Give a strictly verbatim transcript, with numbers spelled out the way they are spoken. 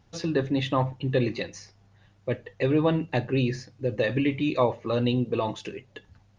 universal definition of intelligence, but everyone agrees that the ability of learning belongs to it.